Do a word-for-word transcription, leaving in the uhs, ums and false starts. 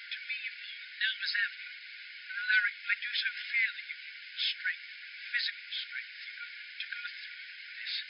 To be important now as ever. And Alaric, I do so fear that you need more strength, physical strength, you know, to go through all this.